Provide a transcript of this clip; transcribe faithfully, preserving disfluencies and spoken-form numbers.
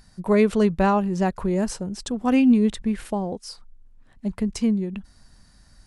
gravely bowed his acquiescence to what he knew to be false, and continued,